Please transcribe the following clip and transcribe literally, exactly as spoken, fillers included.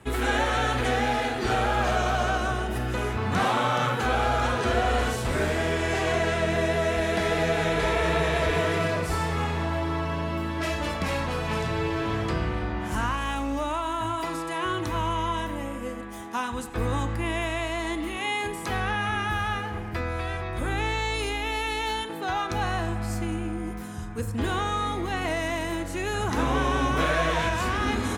With nowhere to hide.